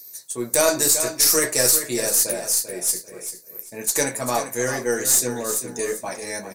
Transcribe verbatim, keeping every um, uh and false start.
So we've done this to trick S P S S, basically. And it's going to come out very, very similar if we did it by hand.